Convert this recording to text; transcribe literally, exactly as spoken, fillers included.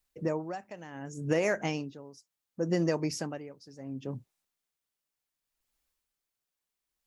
they'll recognize their angels, but then there'll be somebody else's angel.